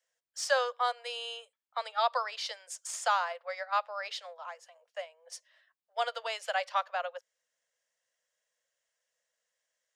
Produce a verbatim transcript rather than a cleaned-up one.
So on the on the operations side, where you're operationalizing things, one of the ways that I talk about it with